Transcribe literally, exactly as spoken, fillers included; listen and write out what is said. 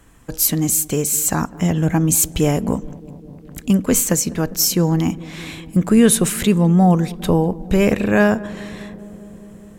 situazione stessa, e allora mi spiego. In questa situazione in cui io soffrivo molto per